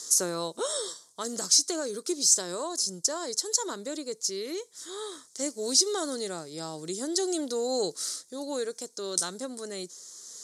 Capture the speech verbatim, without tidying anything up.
있어요. 아니 낚싯대가 이렇게 비싸요? 진짜? 천차만별이겠지? 백오십만 원이라. 야 우리 현정님도 요거 이렇게 또 남편분의